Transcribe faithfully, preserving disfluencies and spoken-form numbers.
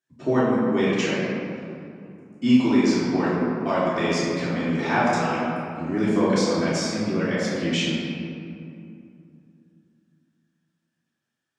Important way of training. Equally as important are the days that you come in and you have time and really focus on that singular execution.